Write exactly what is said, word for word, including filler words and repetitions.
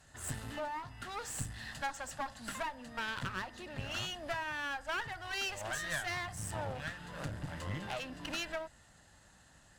Fotos, nossas fotos animais. Ai, que lindas! Olha, Luiz, que Olha. sucesso! Olha. É incrível.